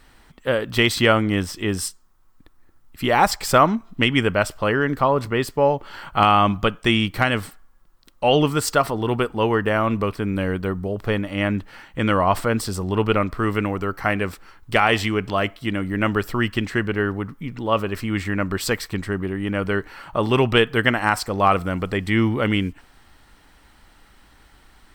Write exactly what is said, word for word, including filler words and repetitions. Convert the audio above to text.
uh, Jace Young is is. If you ask some, maybe the best player in college baseball, um, but the kind of all of the stuff a little bit lower down, both in their, their bullpen and in their offense, is a little bit unproven, or they're kind of guys you would like, you know, your number three contributor would, you'd love it if he was your number six contributor. You know, they're a little bit, they're going to ask a lot of them, but they do, I mean,